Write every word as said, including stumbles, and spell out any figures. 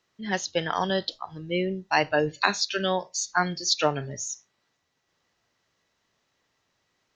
He has been honored on the Moon by both astronauts and astronomers.